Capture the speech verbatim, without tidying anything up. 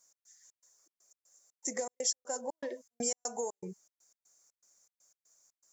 Ты говоришь алкоголь, мне огонь.